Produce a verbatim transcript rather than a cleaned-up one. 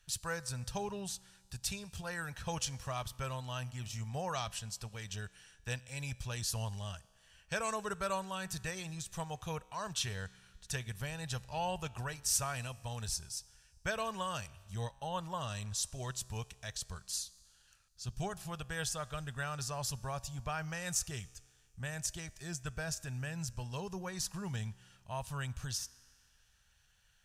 spreads and totals to team, player, and coaching props, BetOnline gives you more options to wager than any place online. Head on over to BetOnline today and use promo code ARMCHAIR to take advantage of all the great sign-up bonuses. BetOnline, your online sportsbook experts. Support for the Bearstock Underground is also brought to you by Manscaped. Manscaped is the best in men's below-the-waist grooming, offering pres-